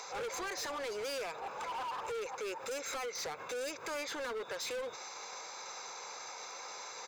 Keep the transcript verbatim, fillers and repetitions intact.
refuerza una idea este, que es falsa, que esto es una votación